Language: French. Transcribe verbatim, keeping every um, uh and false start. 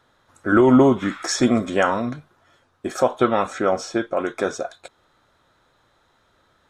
L'holo du Xinjiang est fortement influencé par le kazakh.